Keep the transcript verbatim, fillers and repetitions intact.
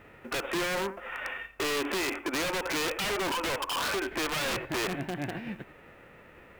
Eh, sí, digamos que algo conozco el tema este.